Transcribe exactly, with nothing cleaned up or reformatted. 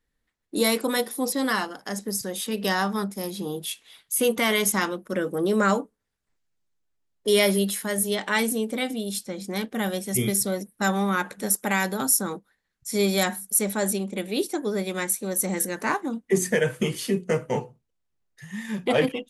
E aí, como é que funcionava? As pessoas chegavam até a gente, se interessavam por algum animal, e a gente fazia as entrevistas, né, para ver se as Sim. pessoas estavam aptas para adoção. Você já você fazia entrevista com os animais que você resgatava? Sinceramente, não.